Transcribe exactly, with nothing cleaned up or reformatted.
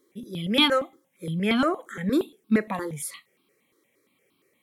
Y el miedo, el miedo a mí me paraliza.